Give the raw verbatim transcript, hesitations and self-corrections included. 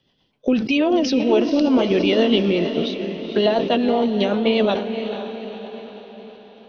Cultivan en sus huertos la mayoría de alimentos: plátano, ñame, batata.